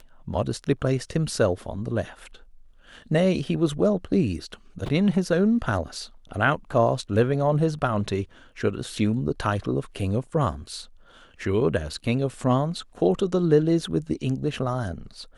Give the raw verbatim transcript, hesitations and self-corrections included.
modestly placed himself on the left. Nay, he was well pleased that in his own palace an outcast living on his bounty should assume the title of King of France, should, as King of France, quarter the lilies with the English lions,